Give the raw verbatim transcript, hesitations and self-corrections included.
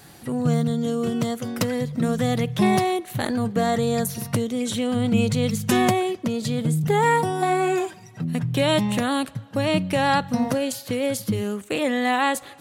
Even when I knew I never could, know that I can't find nobody else as good as you. I need you to stay, need you to stay. I get drunk, wake up and wasted, still realize